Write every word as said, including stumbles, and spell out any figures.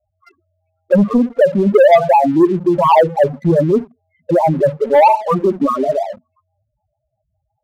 Im Krieg verdiente er seinen Lebensunterhalt als Pianist in einem Restaurant und als Malerei.